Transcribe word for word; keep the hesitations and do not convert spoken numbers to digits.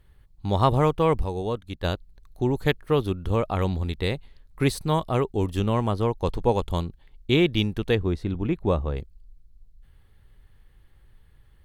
মহাভাৰতৰ ভগৱদ গীতাত কুৰুক্ষেত্ৰ যুদ্ধৰ আৰম্ভণিতে কৃষ্ণ আৰু অৰ্জুনৰ মাজৰ কথোপকথন এই দিনটোতে হৈছিল বুলি কোৱা হয়।